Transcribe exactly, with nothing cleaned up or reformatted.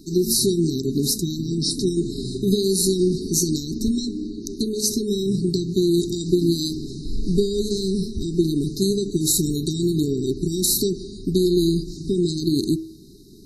tradicijom, narodnom stvarnošću, vezom, zanatima i mislimo da bi obilje boja, obilje motiva koji su oni doneli u ovaj prostor bili po meri i